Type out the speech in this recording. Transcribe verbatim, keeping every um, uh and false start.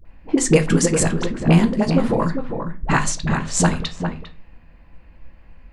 His gift was accepted, and, as before, passed out of sight.